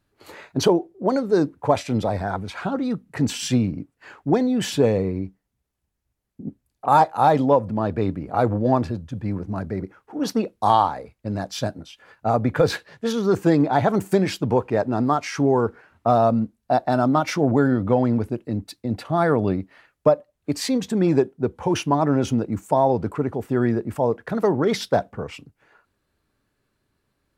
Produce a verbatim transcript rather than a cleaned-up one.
And so one of the questions I have is, how do you conceive, when you say, I, I loved my baby, I wanted to be with my baby, who is the I in that sentence? Uh, because this is the thing, I haven't finished the book yet, and I'm not sure, um, and I'm not sure where you're going with it in, entirely, but it seems to me that the postmodernism that you followed, the critical theory that you followed, kind of erased that person.